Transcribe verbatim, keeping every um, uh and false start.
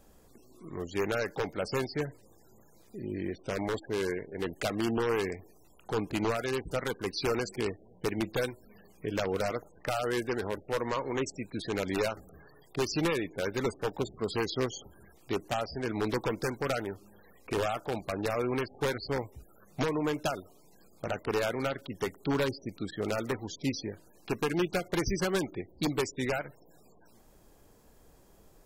nos llena de complacencia y estamos eh, en el camino de continuar en estas reflexiones que permitan elaborar cada vez de mejor forma una institucionalidad que es inédita, es de los pocos procesos de paz en el mundo contemporáneo que va acompañado de un esfuerzo monumental para crear una arquitectura institucional de justicia que permita precisamente investigar